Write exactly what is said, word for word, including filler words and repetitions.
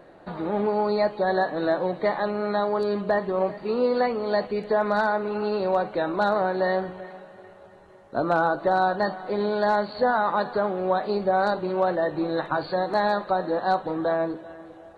يتلألأ كأنه البدر في ليلة تمامه وكماله فما كانت إلا ساعة وإذا بولد الحسنى قد أقبل